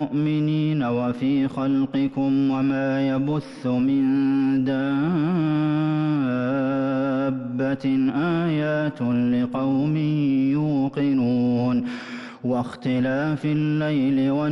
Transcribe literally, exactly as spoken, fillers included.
المؤمنين وفي خلقكم وما يبث من دابة آيات لقوم يوقنون واختلاف الليل والنهار